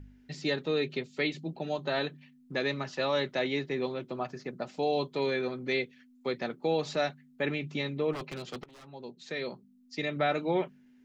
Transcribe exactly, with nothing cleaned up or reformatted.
Es cierto de que Facebook como tal da demasiados detalles de dónde tomaste cierta foto, de dónde fue tal cosa, permitiendo lo que nosotros llamamos doxeo. Sin embargo,